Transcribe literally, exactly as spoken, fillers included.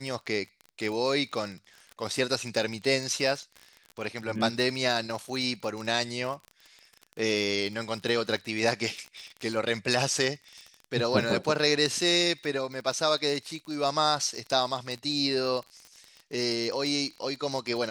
años que, que voy con, con ciertas intermitencias. Por ejemplo, en uh-huh. pandemia no fui por un año, eh, no encontré otra actividad que, que lo reemplace. Pero bueno, después regresé, pero me pasaba que de chico iba más, estaba más metido. Eh, hoy, hoy como que, bueno,